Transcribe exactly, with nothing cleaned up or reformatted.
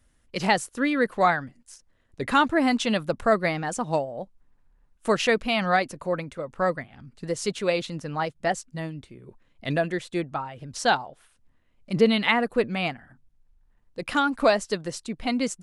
It has three requirements: the comprehension of the program as a whole, for Chopin writes according to a program, to the situations in life best known to and understood by himself, and in an adequate manner. The conquest of the stupendous